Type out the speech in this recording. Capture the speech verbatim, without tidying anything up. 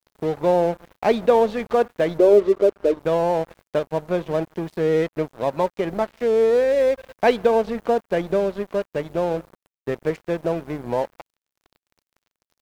courant. Aïe dans une côte, aïe dans une côte, aïe dans. T'as pas besoin de tousser, nous fera manquer le marché. Aïe dans une côte, aïe dans une côte, aïe dans. Dépêche-toi donc vivement.